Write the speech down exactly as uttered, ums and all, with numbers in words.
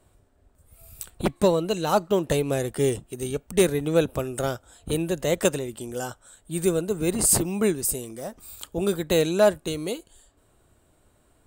இப்போ வந்து லாக்டவுன் டைமாக இருக்குது, இதை எப்படி ரினியூவல் பண்ணுறான் எந்த தயக்கத்தில் இருக்கீங்களா? இது வந்து வெரி சிம்பிள் விஷயங்க. உங்கள்கிட்ட எல்லார்ட்டையுமே